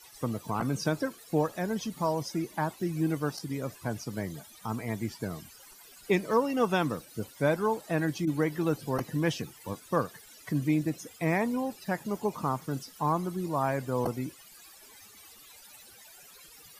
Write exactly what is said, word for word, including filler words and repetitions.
From the Kleinman Center for Energy Policy at the University of Pennsylvania, I'm Andy Stone. In early November, the Federal Energy Regulatory Commission, or F E R C, convened its annual technical conference on the reliability